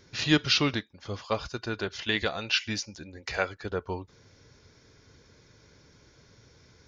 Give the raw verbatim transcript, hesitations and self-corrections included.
Die vier Beschuldigten verfrachtete der Pfleger anschließend in den Kerker der Burg.